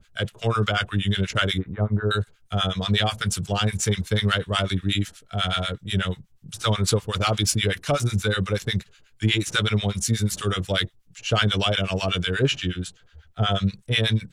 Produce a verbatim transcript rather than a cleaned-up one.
At cornerback, were you going to try to get younger? Um, on the offensive line, same thing, right? Riley Reiff, uh, you know, so on and so forth. Obviously, you had Cousins there, but I think the eight seven and one season sort of like shined a light on a lot of their issues. Um, and